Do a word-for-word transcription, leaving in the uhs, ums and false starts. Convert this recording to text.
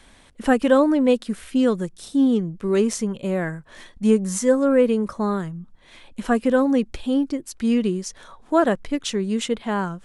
If I could only make you feel the keen, bracing air, the exhilarating climb, if I could only paint its beauties, what a picture you should have!